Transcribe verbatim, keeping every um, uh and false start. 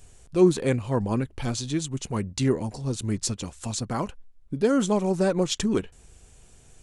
Those enharmonic passages which my dear uncle has made such a fuss about, there is not all that much to it.